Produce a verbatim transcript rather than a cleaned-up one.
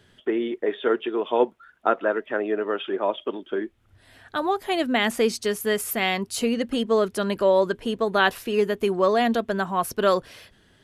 be a surgical hub at Letterkenny University Hospital too. And what kind of message does this send to the people of Donegal, the people that fear that they will end up in the hospital?